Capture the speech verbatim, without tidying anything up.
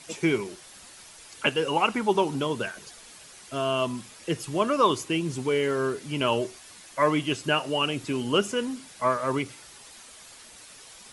too. And a lot of people don't know that. Um, it's one of those things where, you know, are we just not wanting to listen? Or are we...